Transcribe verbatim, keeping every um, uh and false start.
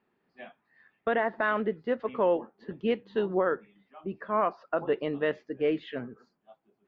But I found it difficult to get to work because of the investigations.